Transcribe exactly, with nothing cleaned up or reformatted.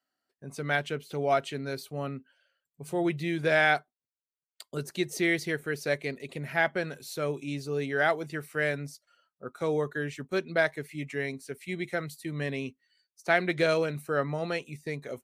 and some matchups to watch in this one. Before we do that, let's get serious here for a second. It can happen so easily. You're out with your friends or coworkers. You're putting back a few drinks. A few becomes too many. It's time to go. And for a moment, you think of